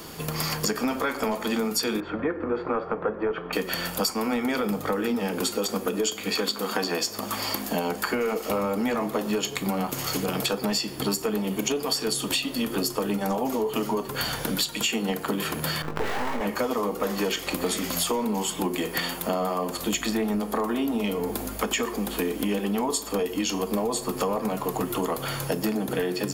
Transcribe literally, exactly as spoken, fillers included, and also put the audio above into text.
Законопроектом определены цели субъекта государственной поддержки, основные меры направления государственной поддержки сельского хозяйства. К мерам поддержки мы собираемся относить предоставление бюджетных средств, субсидий, предоставление налоговых льгот, обеспечение квалификационной кадровой поддержки, консультационные услуги. В точке зрения направлений подчеркнуты и оленеводство, и животноводство, товарная аквакультура. Отдельный приоритет.